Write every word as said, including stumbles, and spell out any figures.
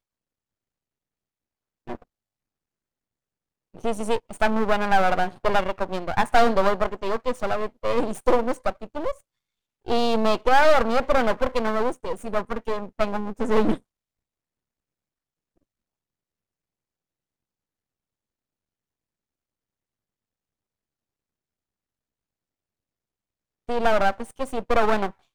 Sí, sí, sí, está muy buena la verdad, te la recomiendo. Hasta donde voy, porque te digo que solamente he visto unos capítulos y me he quedado dormida, pero no porque no me guste, sino porque tengo mucho sueño. Sí, la verdad es que sí, pero bueno,